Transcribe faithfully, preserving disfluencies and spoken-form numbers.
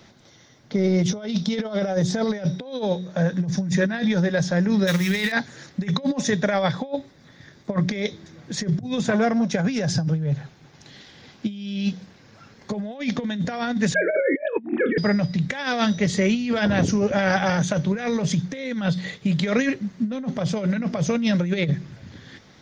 que yo ahí quiero agradecerle a todos los funcionarios de la salud de Rivera de cómo se trabajó, porque se pudo salvar muchas vidas en Rivera. Y como hoy comentaba antes, pronosticaban que se iban a, su, a, a saturar los sistemas y que horrible, no nos pasó, no nos pasó ni en Rivera.